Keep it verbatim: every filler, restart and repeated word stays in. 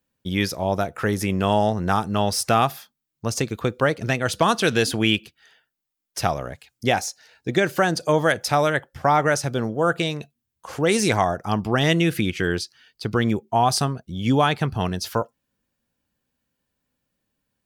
use all that crazy null, not null stuff. Let's take a quick break and thank our sponsor this week, Telerik. Yes, the good friends over at Telerik Progress have been working crazy hard on brand new features to bring you awesome U I components for